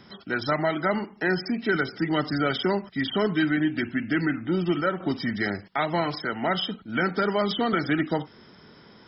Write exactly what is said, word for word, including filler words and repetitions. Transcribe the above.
Les amalgames ainsi que les stigmatisations qui sont devenues depuis deux mille douze leur quotidien. Avant ces marches, l'intervention des hélicoptères